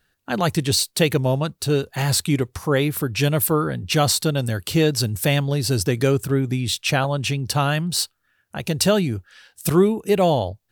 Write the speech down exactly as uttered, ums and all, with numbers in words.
I'd like to just take a moment to ask you to pray for Jennifer and Justin and their kids and families as they go through these challenging times. I can tell you, through it all,